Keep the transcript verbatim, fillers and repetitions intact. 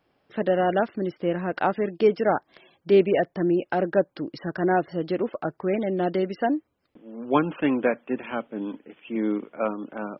federaalaaf ministeera haqaaf ergee jira. Deebii attamii argattu isa kanaaf isa jedhuuf Akkuween ennaa deebisan. One thing that did happen, if you um, uh,